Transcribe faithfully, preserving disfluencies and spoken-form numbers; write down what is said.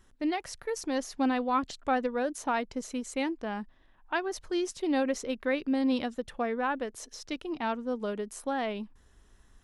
The next Christmas, when I walked by the roadside to see Santa, I was pleased to notice a great many of the toy rabbits sticking out of the loaded sleigh.